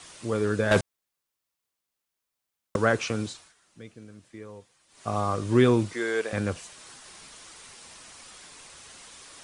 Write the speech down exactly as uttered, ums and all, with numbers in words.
whether that's directions, making them feel uh, real good and